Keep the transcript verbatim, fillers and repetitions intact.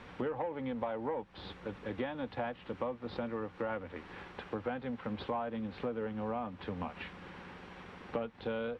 We're holding him by ropes, again attached above the center of gravity, to prevent him from sliding and slithering around too much. But uh,